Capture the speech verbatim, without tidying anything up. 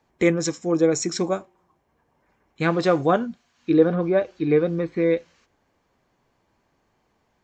ten में से four जगह सिक्स होगा, यहाँ बचा वन, इलेवन हो गया, इलेवन में से